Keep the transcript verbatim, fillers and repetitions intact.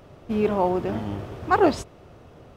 كتير هو ده مرة